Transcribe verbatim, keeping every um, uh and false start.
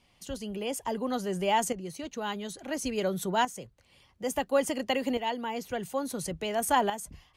Maestros de inglés, algunos desde hace dieciocho años, recibieron su base. Destacó el secretario general, maestro Alfonso Cepeda Salas,